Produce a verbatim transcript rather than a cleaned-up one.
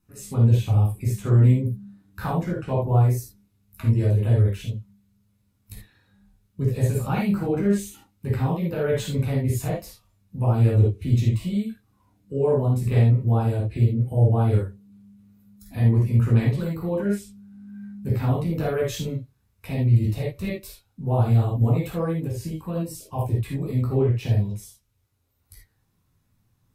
when the shaft is turning counterclockwise in the other direction. With S S I encoders, the counting direction can be set via the P G T or once again via pin or wire. And with incremental encoders, the counting direction can be detected via monitoring the sequence of the two encoder channels.